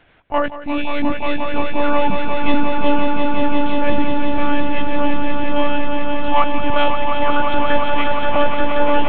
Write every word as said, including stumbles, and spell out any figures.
Are the images of the world influencing spending time in talking about the current state of the world?